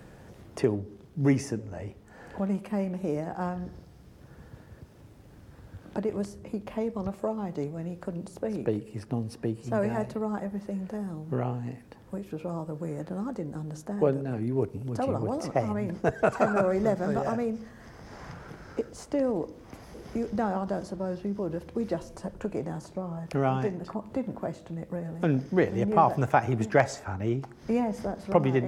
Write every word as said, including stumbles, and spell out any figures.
till recently. When he came here, um, but it was he came on a Friday when he couldn't speak. Speak, he's non-speaking. So he day. had to write everything down. Right. Which was rather weird, and I didn't understand. Well, it. no, you wouldn't, would so you? I wasn't. ten. I mean, ten or eleven, but yeah. I mean, it's still. You, no, I don't suppose we would have. We just t took it in our stride. Right. Didn't, didn't question it really. And really, we apart from that. the fact he was dressed funny. Yes, that's probably right. Probably didn't